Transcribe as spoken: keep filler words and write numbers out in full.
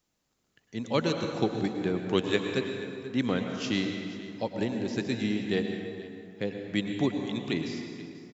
In order to cope with the projected demand, she outlined the strategy that had been put in place.